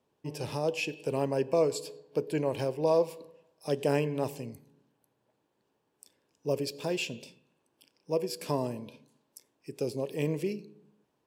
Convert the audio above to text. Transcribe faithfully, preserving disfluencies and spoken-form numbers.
into hardship that I may boast, but do not have love, I gain nothing. Love is patient. Love is kind. It does not envy.